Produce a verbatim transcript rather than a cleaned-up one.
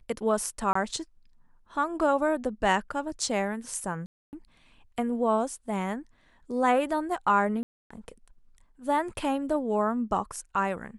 It was starched, hung over the back of a chair in the sunshine, and was then laid on the ironing blanket. Then came the warm box iron.